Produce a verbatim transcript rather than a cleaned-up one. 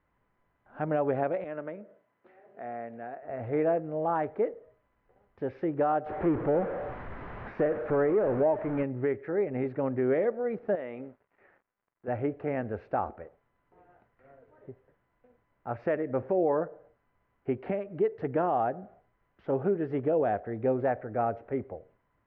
How many know we have an enemy? And uh, he doesn't like it to see God's people set free or walking in victory, and he's going to do everything that he can to stop it. I've said it before, he can't get to God, so who does he go after? He goes after God's people.